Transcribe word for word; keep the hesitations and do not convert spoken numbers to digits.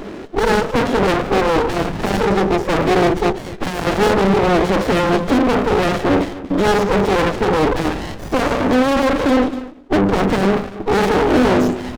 We are thinking of persons with disability, having organization with key population based on the field. So the other key important is